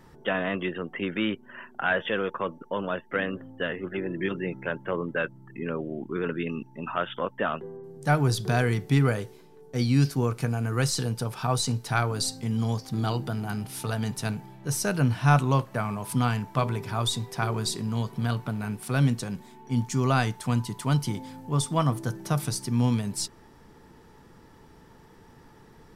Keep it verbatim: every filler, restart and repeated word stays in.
John Andrews on T V. I straight away called all my friends uh, who live in the building and told them that, you know, we're going to be in, in harsh lockdown. That was Barry Birey, a youth worker and a resident of housing towers in North Melbourne and Flemington. The sudden hard lockdown of nine public housing towers in North Melbourne and Flemington in July twenty twenty was one of the toughest moments